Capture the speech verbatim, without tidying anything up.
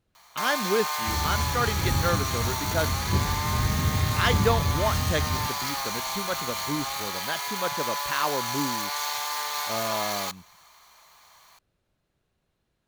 I'm with you. I'm starting to get nervous over it because I don't want Texas to beat them. It's too much of a boost for them. That's too much of a power move. Um,